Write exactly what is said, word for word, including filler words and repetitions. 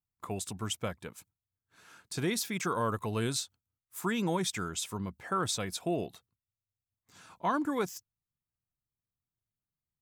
Coastal Perspective. Today's feature article is Freeing Oysters from a Parasite's Hold. Armed with